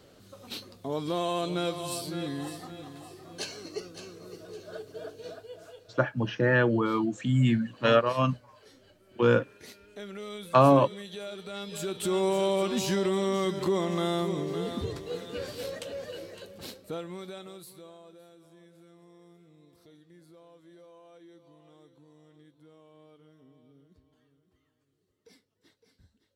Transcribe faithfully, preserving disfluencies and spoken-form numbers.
على نفسي. سلاح مشاة وفي طيران و اه چطور شروع کنم فرمودن استاد عزیزمون خیلی زاویه‌های گوناگونی داره